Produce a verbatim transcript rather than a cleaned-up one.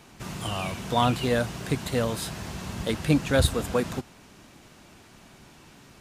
uh, blonde hair, pigtails, a pink dress with white polka